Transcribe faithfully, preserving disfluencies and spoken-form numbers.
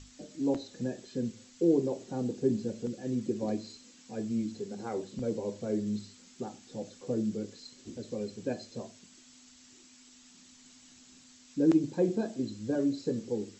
lost connection or not found the printer from any device I've used in the house, mobile phones, laptops, Chromebooks, as well as the desktop. Loading paper is very simple.